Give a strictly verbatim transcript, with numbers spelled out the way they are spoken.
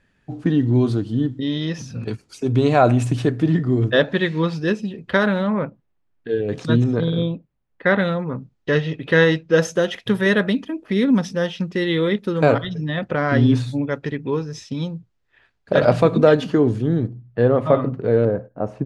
Um pouco perigoso aqui, Isso. é ser bem realista que é perigoso. É perigoso desse jeito. Caramba. É, Tipo aqui, né, assim, caramba. Que a, gen- que a, da cidade que tu veio era bem tranquilo, uma cidade de interior e tudo cara, mais, né? Pra ir pra isso. um lugar perigoso assim. Deve Cara, a ser bem faculdade que eu vim era uma difícil. faculdade. A